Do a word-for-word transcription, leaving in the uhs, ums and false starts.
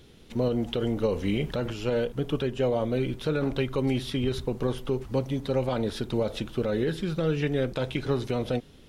monitoringowi. Także my tutaj działamy i celem tej komisji jest po prostu monitorowanie sytuacji, która jest i znalezienie takich rozwiązań.